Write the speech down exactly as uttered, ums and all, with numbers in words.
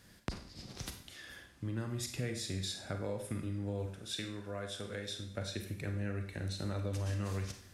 Minami's cases have often involved civil rights of Asian Pacific Americans and other minorities.